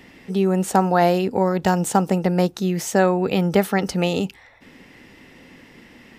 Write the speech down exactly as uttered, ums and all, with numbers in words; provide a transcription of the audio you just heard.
you in some way or done something to make you so indifferent to me.